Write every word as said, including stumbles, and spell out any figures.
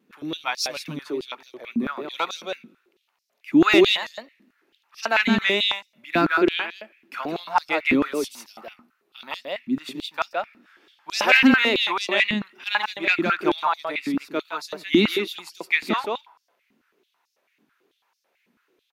본문 말씀을 통해서 우리가 배울 건데요. 여러분, 교회는 하나님의 미라클을 경험하게 되어 있습니다. 아멘. 믿으십니까? 왜 하나님의 교회는 하나님의 미라클을 경험하게 되어 있습니까? 그것은 예수 그리스도께서